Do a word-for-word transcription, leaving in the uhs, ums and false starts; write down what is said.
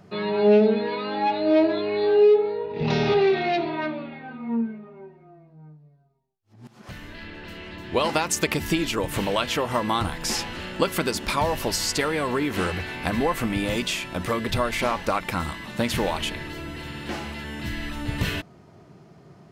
Well, that's the Cathedral from Electro-Harmonix. Look for this powerful stereo reverb and more from E H at pro guitar shop dot com. Thanks for watching.